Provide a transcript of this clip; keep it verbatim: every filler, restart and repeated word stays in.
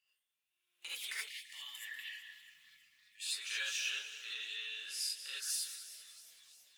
If you could be bothered. Your suggestion is X.